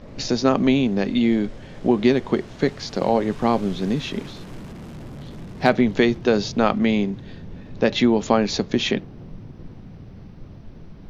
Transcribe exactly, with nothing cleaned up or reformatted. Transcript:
This does not mean that you will get a quick fix to all your problems and issues. Having faith does not mean that you will find sufficient